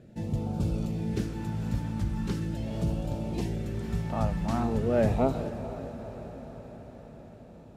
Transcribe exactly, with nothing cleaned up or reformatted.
Thought a mile away, huh?